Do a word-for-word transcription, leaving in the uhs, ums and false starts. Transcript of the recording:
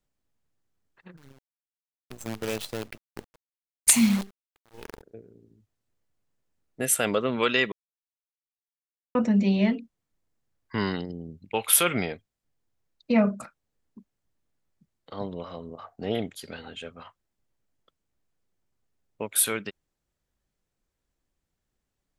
Bizim branşlar bir- ne saymadım? Voleybol. O da değil. Hmm, boksör müyüm? Yok. Allah Allah. Neyim ki ben acaba? Boksör değil.